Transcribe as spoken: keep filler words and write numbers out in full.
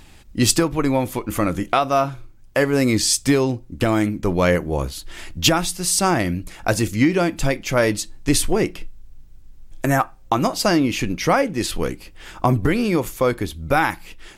You're still putting one foot in front of the other. Everything is still going the way it was. Just the same as if you don't take trades this week. And now, I'm not saying you shouldn't trade this week. I'm bringing your focus back